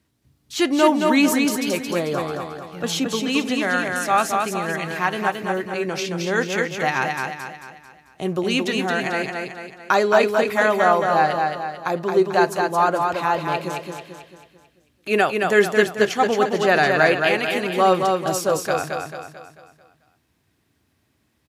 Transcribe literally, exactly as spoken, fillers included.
She had no, no reason, reason to take Ray on, on. But she but believed she in her and saw something in her and had enough, enough you know, she nurtured that and believed, and believed in her. In her. And I, I, I like the like parallel that, that I believe I that's, that's a lot of Padme, because, you know, you know there's, there's, there's the, the trouble with the Jedi, Jedi right? right? Anakin, Anakin loved, loved Ahsoka. Ahsoka.